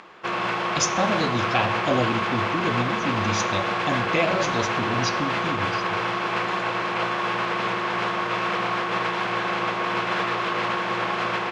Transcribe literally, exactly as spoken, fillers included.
Estava dedicat a l'agricultura minifundista en terres dels torrents contigus.